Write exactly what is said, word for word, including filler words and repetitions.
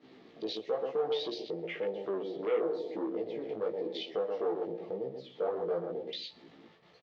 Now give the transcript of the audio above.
The structural system transfers loads through interconnected structural components or members.